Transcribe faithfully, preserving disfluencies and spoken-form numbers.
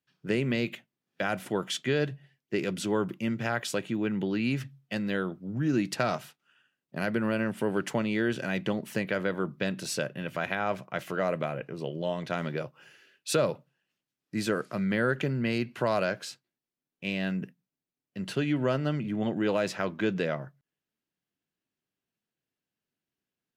They make bad forks good. They absorb impacts like you wouldn't believe, and they're really tough. And I've been running them for over twenty years, and I don't think I've ever bent a set. And if I have, I forgot about it. It was a long time ago. So these are American-made products, and until you run them, you won't realize how good they are.